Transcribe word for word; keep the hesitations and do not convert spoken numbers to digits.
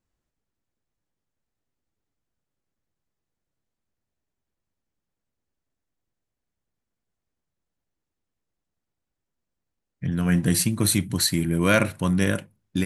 El noventa y cinco es imposible. Voy a responder